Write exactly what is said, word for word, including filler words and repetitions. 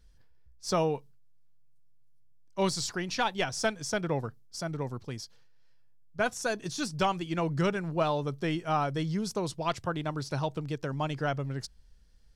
So, oh, it's a screenshot? Yeah, send send it over. Send it over, please. Beth said, it's just dumb that, you know, good and well that they uh, they use those watch party numbers to help them get their money grab them.